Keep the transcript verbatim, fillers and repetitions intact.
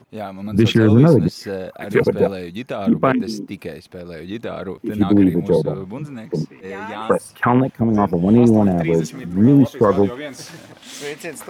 Jā, man tas Elvis, es arī spēlēju ģitāru, bet es tikai spēlēju ģitāru. Te nāk arī mūsu bundzinieks. Jānis. Kelnick coming off a one eighty-one average, really struggled.